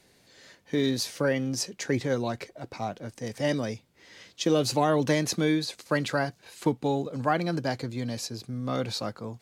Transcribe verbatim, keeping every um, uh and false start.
whose friends treat her like a part of their family. She loves viral dance moves, French rap, football, and riding on the back of Younes's motorcycle.